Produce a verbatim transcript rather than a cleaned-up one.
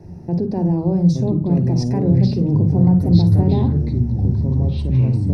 Batuta dagoen software kaskar horrekin konformatzen bazara,